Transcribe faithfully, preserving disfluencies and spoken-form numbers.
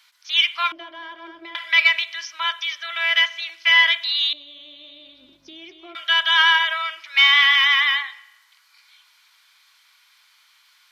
Circumdadar megemitus matis dolores inferdi, circumdadar und me.